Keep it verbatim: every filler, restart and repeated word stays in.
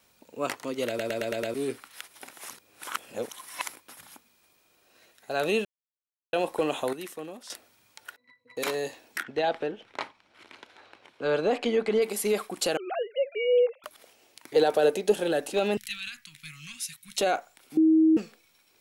Wah, mau ya al abrir. Al abrir, estamos con los audífonos eh, de Apple. La verdad es que yo quería que se iba a escuchar. El aparatito es relativamente barato, pero no, se escucha